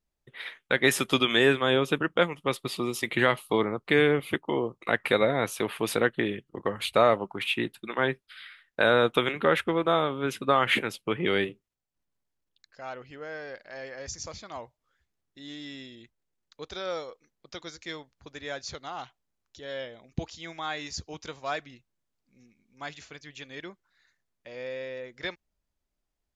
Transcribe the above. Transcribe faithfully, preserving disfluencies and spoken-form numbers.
Será que é isso tudo mesmo? Aí eu sempre pergunto para as pessoas assim que já foram, né? Porque eu fico naquela, ah, se eu for, será que eu gostar, vou curtir e tudo mais. É, eu tô vendo que eu acho que eu vou dar, ver se eu dou uma chance pro Rio aí. Cara, o Rio é, é, é sensacional. E outra, outra coisa que eu poderia adicionar, que é um pouquinho mais outra vibe, hum, mais diferente do Rio de Janeiro, é Gramado.